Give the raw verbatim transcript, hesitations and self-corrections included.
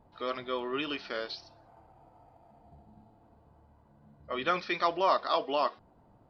Gonna go really fast. Oh, you don't think I'll block? I'll block.